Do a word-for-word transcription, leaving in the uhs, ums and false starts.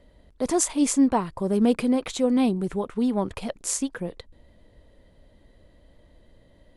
Let us hasten back, or they may connect your name with what we want kept secret."